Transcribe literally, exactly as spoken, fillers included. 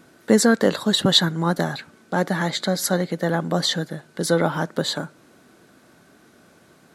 بذار دلخوش باشن مادر. بعد هشتاد ساله که دلم باز شده. بذار راحت باشن.